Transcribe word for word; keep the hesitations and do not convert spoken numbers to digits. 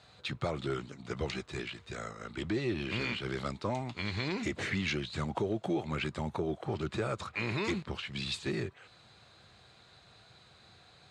Tu parles de... D'abord, j'étais j'étais un bébé, mmh. j'avais vingt ans, mmh. et puis j'étais encore au cours. Moi, j'étais encore au cours de théâtre. Mmh. Et pour subsister...